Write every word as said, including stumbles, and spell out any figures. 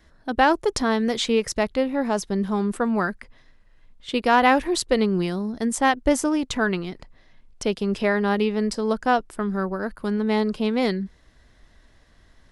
About the time that she expected her husband home from work, she got out her spinning wheel and sat busily turning it, taking care not even to look up from her work when the man came in.